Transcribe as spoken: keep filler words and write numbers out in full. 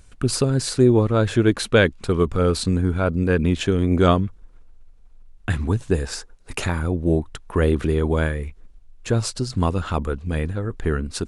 Precisely what I should expect of a person who hadn't any chewing gum. And with this, the cow walked gravely away, just as Mother Hubbard made her appearance at